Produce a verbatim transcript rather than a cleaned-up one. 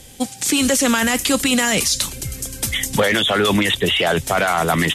fin de semana, ¿qué opina de esto? Bueno, un saludo muy especial para la mesa